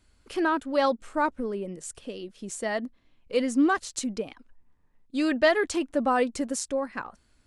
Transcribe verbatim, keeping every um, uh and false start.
"Cannot wail properly in this cave," he said. "It is much too damp. You had better take the body to the storehouse.